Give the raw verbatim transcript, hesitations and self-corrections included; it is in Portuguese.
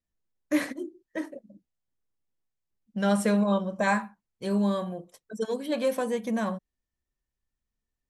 Nossa, eu amo, tá? Eu amo. Mas eu nunca cheguei a fazer aqui, não.